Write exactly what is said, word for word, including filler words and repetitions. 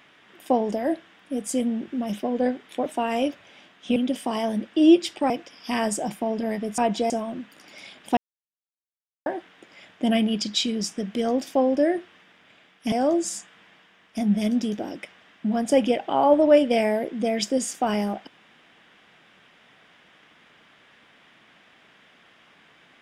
folder. It's in my folder for five. Here into file, and each project has a folder of its project own. If I then I need to choose the build folder, files, and then debug. Once I get all the way there, there's this file.